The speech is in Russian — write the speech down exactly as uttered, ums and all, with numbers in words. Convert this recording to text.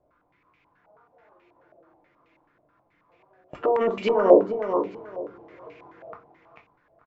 Что он сделал? делал?